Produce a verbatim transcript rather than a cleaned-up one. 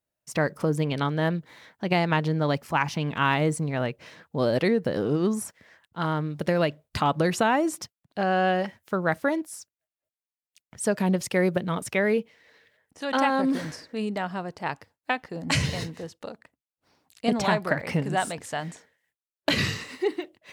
start closing in on them. Like I imagine the like flashing eyes and you're like, what are those? Um, but they're like toddler sized uh, for reference. So kind of scary, but not scary. So attack um, raccoons. We now have attack raccoons in this book. In the library, because that makes sense.